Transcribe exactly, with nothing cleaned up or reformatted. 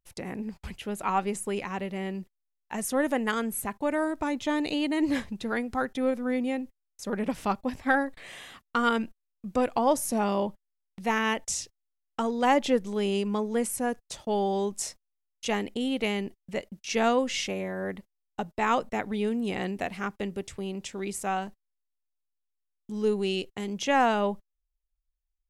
often, which was obviously added in as sort of a non sequitur by Jen Aydin during part two of the reunion, sort of to fuck with her. Um, but also that allegedly Melissa told Jen Aydin that Joe shared about that reunion that happened between Teresa, Louis, and Joe